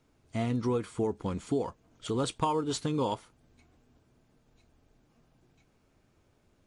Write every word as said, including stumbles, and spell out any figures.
Android four point four. So let's power this thing off.